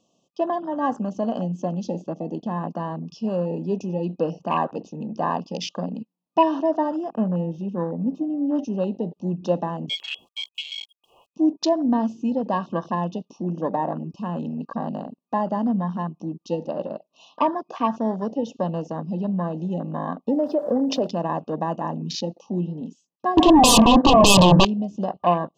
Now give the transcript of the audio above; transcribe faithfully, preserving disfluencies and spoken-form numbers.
که من حالا از مثال انسانیش استفاده کردم که یه جورایی بهتر بتونیم درکش کنیم. بهره‌وری انرژی رو میتونیم یه جورایی به بودجه بندی. بودجه مسیر دخل و خرج پول رو برامون تعیین میکنه. بدن ما هم بودجه داره. اما تفاوتش با نظام‌های مالی ما اینه که اون چه که رد و بدل میشه پول نیست. بلکه منابعی مثل آب،